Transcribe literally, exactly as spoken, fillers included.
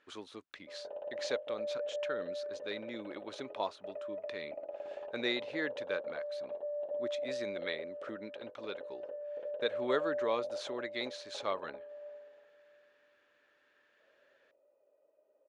proposals of peace, except on such terms as they knew it was impossible to obtain, and they adhered to that maxim, which is in the main prudent and political, that whoever draws the sword against his sovereign